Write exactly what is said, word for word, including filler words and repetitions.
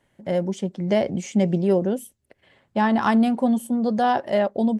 e, bu şekilde düşünebiliyoruz. Yani annen konusunda da e, onu